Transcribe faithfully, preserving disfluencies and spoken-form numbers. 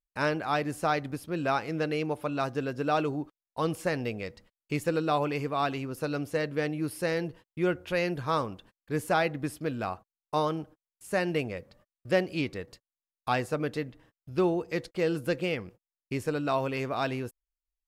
and I recite Bismillah in the name of Allah Jalla Jalaluhu on sending it. He sallallahu alayhi wa alihi wasallam said, when you send your trained hound, recite Bismillah on sending it, then eat it. I submitted, though it kills the game. He sallallahu alayhi wa alihi